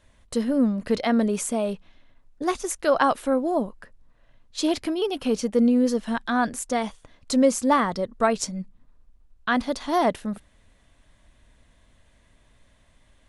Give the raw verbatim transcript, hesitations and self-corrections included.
To whom could Emily say, "Let us go out for a walk"? She had communicated the news of her aunt's death to Miss Ladd at Brighton, and had heard from